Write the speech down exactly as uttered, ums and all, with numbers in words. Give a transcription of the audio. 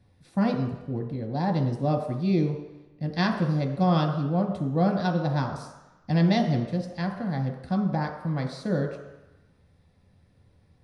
frightened the poor dear lad in his love for you, and after they had gone he wanted to run out of the house, and I met him just after I had come back from my search